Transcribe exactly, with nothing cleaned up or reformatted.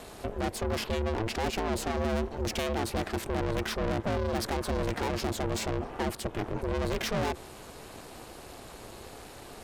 dazu geschrieben und Streicherensemble, bestehend aus Lehrkräften der Musikschule, um das Ganze musikalisch noch so ein bisschen aufzupeppen. Die Musikschule